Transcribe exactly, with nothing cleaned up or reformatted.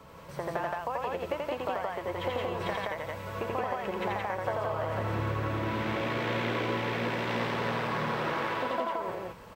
In about forty to fifty flights of the training instructor before they can track our soloist.